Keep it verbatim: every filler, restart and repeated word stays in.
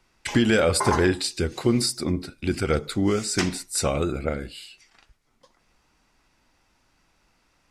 Beispiele aus der Welt der Kunst und Literatur sind zahlreich.